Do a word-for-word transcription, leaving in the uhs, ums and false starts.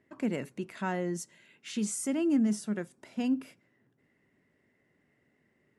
evocative because she's sitting in this sort of pink